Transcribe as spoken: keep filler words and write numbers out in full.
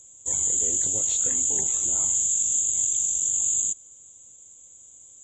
We're going to watch them both now.